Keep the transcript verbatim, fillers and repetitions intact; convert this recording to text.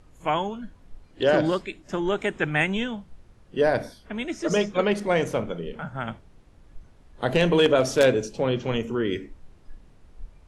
phone yes. to look at, to look at the menu? Yes. I mean, it's just... Let me, let me explain something to you. Uh-huh. I can't believe I've said it's twenty twenty-three.